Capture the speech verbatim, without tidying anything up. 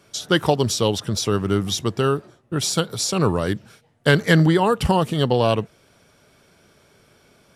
they call themselves conservatives, but they're they're center right, and and we are talking about a lot of